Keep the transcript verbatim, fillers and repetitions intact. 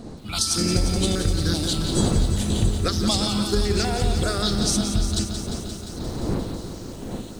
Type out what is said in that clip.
Nacen la muerte, las manos de la brasa.